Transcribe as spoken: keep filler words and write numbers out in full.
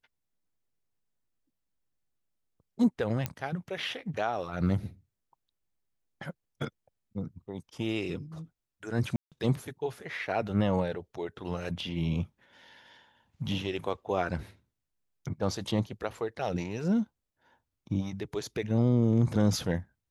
Então, é caro para chegar lá, né? Porque durante muito tempo ficou fechado, né, o aeroporto lá de, de Jericoacoara. Então você tinha que ir para Fortaleza e depois pegar um, um transfer.